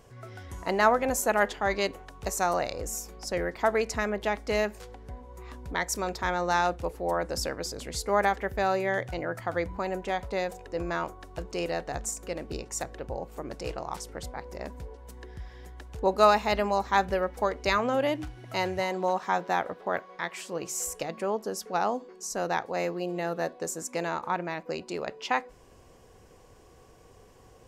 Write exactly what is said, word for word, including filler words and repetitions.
And now we're going to set our target S L As. So your recovery time objective, maximum time allowed before the service is restored after failure, and your recovery point objective, the amount of data that's going to be acceptable from a data loss perspective. We'll go ahead and we'll have the report downloaded, and then we'll have that report actually scheduled as well. So that way we know that this is going to automatically do a check.